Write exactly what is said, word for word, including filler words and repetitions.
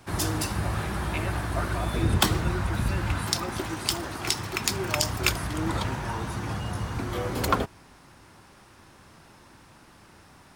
And our coffee is one hundred percent responsibly sourced. Do it all for a smooth and balanced cup.